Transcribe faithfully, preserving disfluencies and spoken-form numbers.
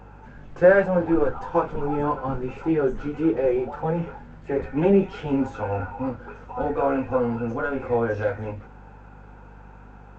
Today I just want to do a talking video on the Stihl G G A twenty-six mini chainsaw, or garden pony, whatever you call it exactly.